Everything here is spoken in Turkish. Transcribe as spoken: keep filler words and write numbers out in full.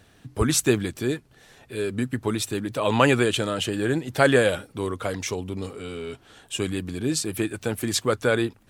polis devleti, büyük bir polis devleti Almanya'da yaşanan şeylerin İtalya'ya doğru kaymış olduğunu söyleyebiliriz. Zaten Feliz Guattari